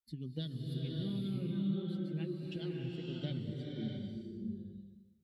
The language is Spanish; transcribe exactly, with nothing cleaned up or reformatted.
Se contaron. Se, no, no, no, no sé si van a escuchar, se contaron.